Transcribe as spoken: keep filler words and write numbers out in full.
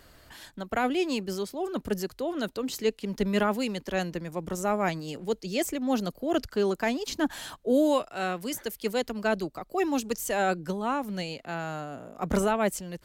Направление, безусловно, продиктовано в том числе какими-то мировыми трендами в образовании. Вот если можно коротко и лаконично о э, выставке в этом году, какой, может быть, э, главный э, образовательный